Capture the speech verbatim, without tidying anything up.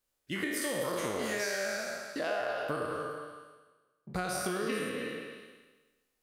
You can still virtualize. Yeah. Yeah. For pass through. Yeah.